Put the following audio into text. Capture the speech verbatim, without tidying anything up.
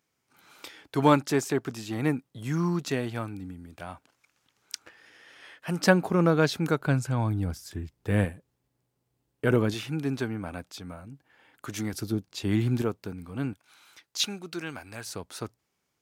두 번째 셀프 디제이는 유재현 님입니다. 한창 코로나가 심각한 상황이었을 때 여러 가지 힘든 점이 많았지만 그 중에서도 제일 힘들었던 거는 친구들을 만날 수 없었,